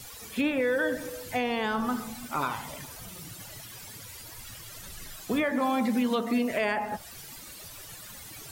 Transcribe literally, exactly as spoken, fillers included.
Here am I. We are going to be looking at